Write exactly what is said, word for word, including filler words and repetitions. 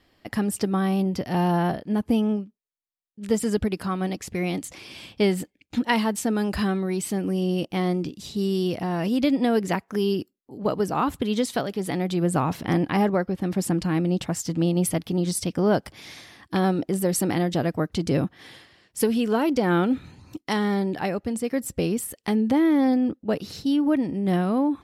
that comes to mind. Uh, nothing, this is a pretty common experience, is I had someone come recently and he uh, he didn't know exactly what was off, but he just felt like his energy was off. And I had worked with him for some time and he trusted me and he said, can you just take a look? Um, is there some energetic work to do? So he lied down and I opened sacred space. And then what he wouldn't know